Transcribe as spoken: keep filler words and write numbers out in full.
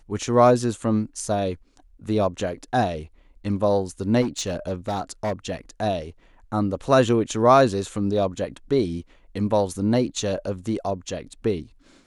which arises from, say, the object A, involves the nature of that object A, and the pleasure which arises from the object B involves the nature of the object B.